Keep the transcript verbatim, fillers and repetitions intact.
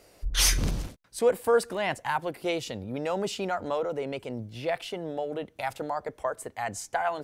So at first glance, application, you know Machine Art Moto, they make injection molded aftermarket parts that add style and